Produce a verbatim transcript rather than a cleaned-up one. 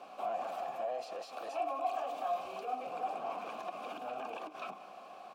はいはい、よしよし。